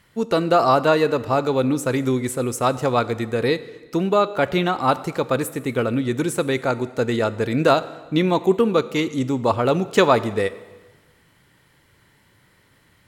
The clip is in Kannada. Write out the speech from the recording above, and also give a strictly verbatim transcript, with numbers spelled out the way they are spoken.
ನೀವು ತಂದ ಆದಾಯದ ಭಾಗವನ್ನು ಸರಿದೂಗಿಸಲು ಸಾಧ್ಯವಾಗದಿದ್ದರೆ ತುಂಬಾ ಕಠಿಣ ಆರ್ಥಿಕ ಪರಿಸ್ಥಿತಿಗಳನ್ನು ಎದುರಿಸಬೇಕಾಗುತ್ತದೆಯಾದ್ದರಿಂದ ನಿಮ್ಮ ಕುಟುಂಬಕ್ಕೆ ಇದು ಬಹಳ ಮುಖ್ಯವಾಗಿದೆ.